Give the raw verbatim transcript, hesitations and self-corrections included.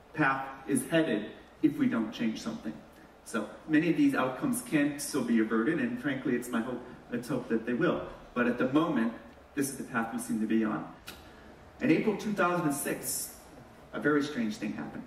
path is headed if we don't change something. So many of these outcomes can still be averted, and frankly, it's my hope, let's hope that they will. But at the moment, this is the path we seem to be on. In April two thousand six, a very strange thing happened.